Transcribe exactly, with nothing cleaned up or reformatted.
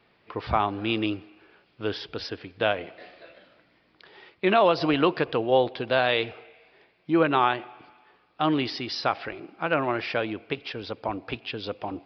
profound meaning this specific day. You know, as we look at the world today, you and I only see suffering. I don't want to show you pictures upon pictures upon